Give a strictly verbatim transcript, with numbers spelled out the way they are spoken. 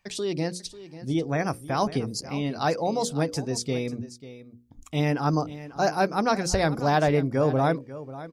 actually against the Atlanta Falcons, and I almost went to this game, and I'm I, I'm not going to say I'm glad I didn't go, but I'm